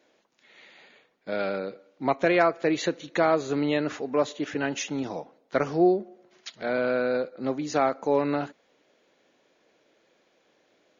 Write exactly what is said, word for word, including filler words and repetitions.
Materiál, který se týká změn v oblasti finančního trhu, nový zákon,